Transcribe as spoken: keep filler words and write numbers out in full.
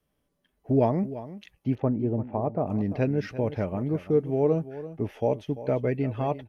Huang, die von ihrem Vater an den Tennissport herangeführt wurde, bevorzugt dabei den Hard